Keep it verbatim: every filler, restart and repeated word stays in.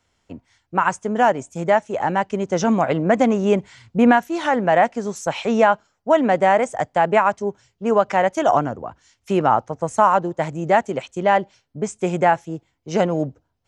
مع استمرار استهداف أماكن تجمع المدنيين بما فيها المراكز الصحية والمدارس التابعة لوكالة الأونروا، فيما تتصاعد تهديدات الاحتلال باستهداف جنوب